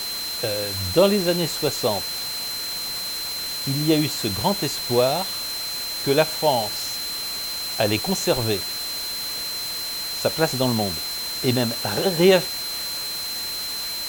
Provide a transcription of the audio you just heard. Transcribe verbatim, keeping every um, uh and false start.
euh, dans les années soixante, il y a eu ce grand espoir que la France allait conserver sa place dans le monde et même ré